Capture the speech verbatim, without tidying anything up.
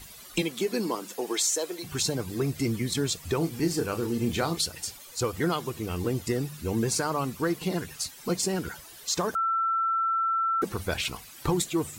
In a given month, over seventy percent of LinkedIn users don't visit other leading job sites. So if you're not looking on LinkedIn, you'll miss out on great candidates like Sandra. Start a professional. Post your